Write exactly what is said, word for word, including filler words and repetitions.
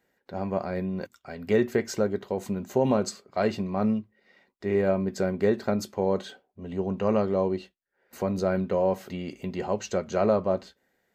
Da haben wir einen, einen Geldwechsler getroffen, einen vormals reichen Mann, der mit seinem Geldtransport, Millionen Dollar glaube ich, von seinem Dorf die in die Hauptstadt Jalabad